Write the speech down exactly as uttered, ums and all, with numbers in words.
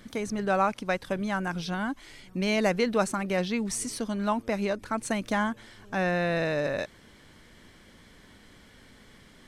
quinze mille dollars qui va être remis en argent, mais la Ville doit s'engager aussi sur une longue période, trente-cinq ans, euh,